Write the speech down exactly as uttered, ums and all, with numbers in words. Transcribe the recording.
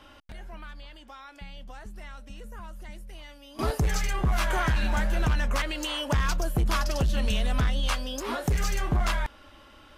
From my Miami bar, man, bust down. These hoes can't stand me. Material girl. Currently working on a Grammy, meanwhile pussy popping with your man in Miami. Material girl.